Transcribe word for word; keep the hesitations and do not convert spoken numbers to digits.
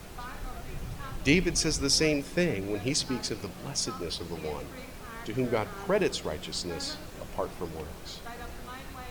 David says the same thing when he speaks of the blessedness of the one to whom God credits righteousness apart from works.